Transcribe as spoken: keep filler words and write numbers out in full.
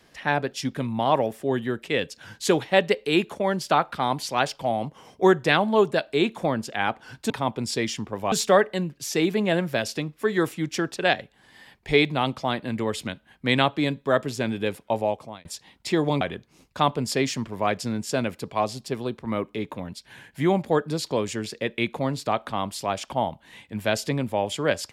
habits you can model for your kids. So head to acorns.com slash calm or download the Acorns app to compensation provider to start in saving and investing for your future today. Paid non-client endorsement. May not be representative of all clients. Tier one guided. Compensation provides an incentive to positively promote Acorns. View important disclosures at acorns.com slash calm. Investing involves risk.